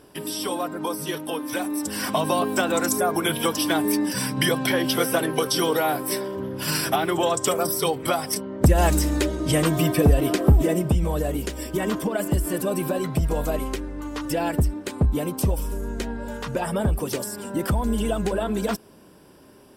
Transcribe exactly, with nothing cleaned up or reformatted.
شوهر بازی قدرت آواز نداره زبون لکنت بیا پیک بزنیم با جرأت انو باهات دارم صحبت درد یعنی بی پدری یعنی بی مادری یعنی پر از استعدادی ولی بی باوری درد یعنی تو بهمنم کجاست یه کام میگیرم بلند میگم